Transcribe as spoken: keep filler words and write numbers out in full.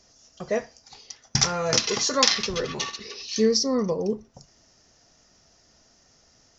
Okay. Uh, let's start off with the remote. Here's the remote.